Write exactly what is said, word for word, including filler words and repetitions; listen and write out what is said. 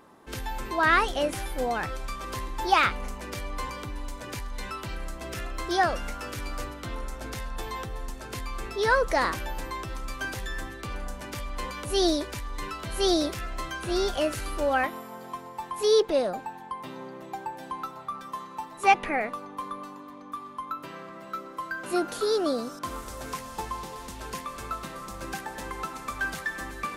Y is for yak, yolk, yoga. Z, Z, Z is for zebu, zipper, zucchini.